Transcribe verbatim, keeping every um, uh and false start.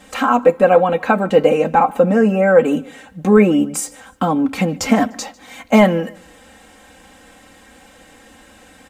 topic that I want to cover today about familiarity breeds um, contempt. And